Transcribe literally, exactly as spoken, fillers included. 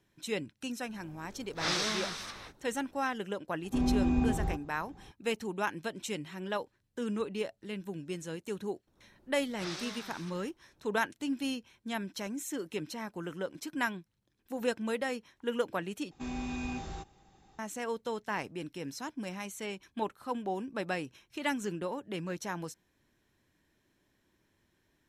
chuyển, kinh doanh hàng hóa trên địa bàn nội địa. Thời gian qua, lực lượng quản lý thị trường đưa ra cảnh báo về thủ đoạn vận chuyển hàng lậu từ nội địa lên vùng biên giới tiêu thụ. Đây là hành vi vi phạm mới, thủ đoạn tinh vi nhằm tránh sự kiểm tra của lực lượng chức năng. Vụ việc mới đây, lực lượng quản lý thị xe ô tô tải biển kiểm soát mười hai C một không bốn bảy bảy khi đang dừng đỗ để mời chào một